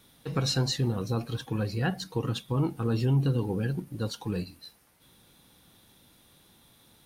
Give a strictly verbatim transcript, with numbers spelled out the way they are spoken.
Per sancionar els altres col·legiats correspon a la Junta de Govern dels Col·legis.